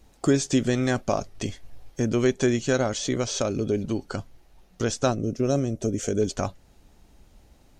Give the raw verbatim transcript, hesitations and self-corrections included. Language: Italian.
Questi venne a patti e dovette dichiararsi vassallo del duca, prestando giuramento di fedeltà.